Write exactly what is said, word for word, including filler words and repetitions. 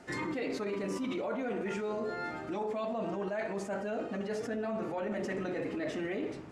Okay, so you can see the audio and visual, no problem, no lag, no stutter. Let me just turn down the volume and take a look at the connection rate.